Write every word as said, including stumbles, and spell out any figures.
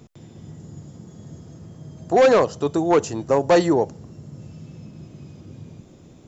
Понял, что ты очень долбоеб?